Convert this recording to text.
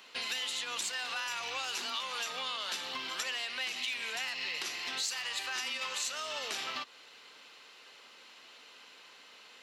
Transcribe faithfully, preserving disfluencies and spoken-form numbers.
Convince yourself I was the only one. Really make you happy, satisfy your soul.